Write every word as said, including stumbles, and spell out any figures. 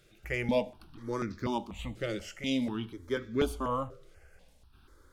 came up, wanted to come up with some kind of scheme where he could get with her